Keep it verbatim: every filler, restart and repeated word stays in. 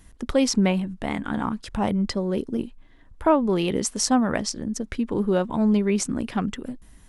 The place may have been unoccupied until lately. Probably it is the summer residence of people who have only recently come to it.